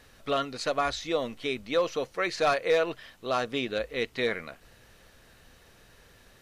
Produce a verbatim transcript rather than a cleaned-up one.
plan de salvación que Dios ofrece a él la vida eterna.